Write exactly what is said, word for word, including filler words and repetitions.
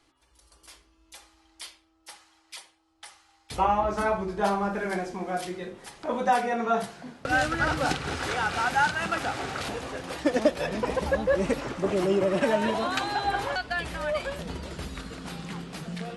ආසා බුදුදහම අතර වෙනස් මොකක්ද කියලා. ඔය පුතා කියන්න බෑ. ඒ අසාධාරණයි මචං. බකේ ලීර ගන්නකො.